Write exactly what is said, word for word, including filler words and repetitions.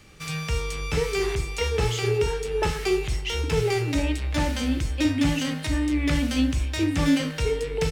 Il vaut mieux que tu le